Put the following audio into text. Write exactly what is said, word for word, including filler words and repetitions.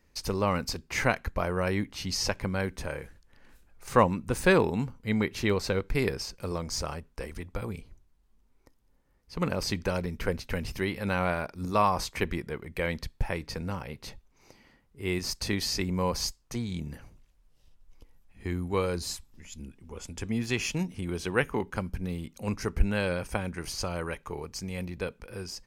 Mister Lawrence, a track by Ryuichi Sakamoto from the film in which he also appears alongside David Bowie. Someone else who died in twenty twenty-three, and our last tribute that we're going to pay tonight is to Seymour Stein, who was wasn't a musician. He was a record company entrepreneur, founder of Sire Records, and he ended up as